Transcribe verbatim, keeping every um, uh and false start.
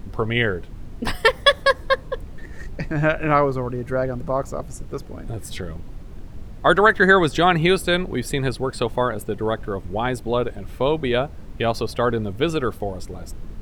premiered. And I was already a drag on the box office at this point. That's true. Our director here was John Huston. We've seen his work so far as the director of Wise Blood and Phobia. He also starred in The Visitor for us last